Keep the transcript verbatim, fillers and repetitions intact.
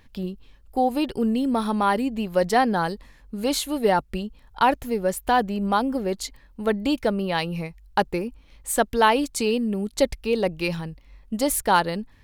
ਕਿ ਕੋਵਿਡ ਉੱਨੀ ਮਹਾਮਾਰੀ ਦੀ ਵਜ੍ਹਾ ਨਾਲ ਵਿਸ਼ਵ-ਵਿਆਪੀ ਅਰਥ-ਵਿਵਸਥਾ ਦੀ ਮੰਗ ਵਿੱਚ ਵੱਡੀ ਕਮੀ ਆਈ ਹੈ ਅਤੇ ਸਪਲਾਈ ਚੇਨ ਨੂੰ ਝਟਕੇ ਲੱਗੇ ਹਨ, ਜਿਸ ਕਾਰਨ